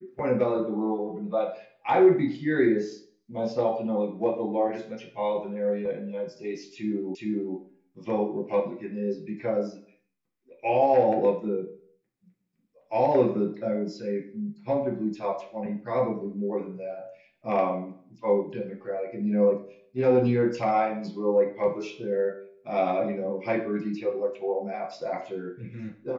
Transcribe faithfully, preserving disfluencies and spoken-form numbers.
point about like the rural urban divide. I would be curious myself to know like what the largest metropolitan area in the United States to to vote Republican is, because all of the all of the, I would say, comfortably top twenty, probably more than that, um, vote Democratic. And, you know, like, you know, the New York Times will like publish their, uh, you know, hyper detailed electoral maps after, hmm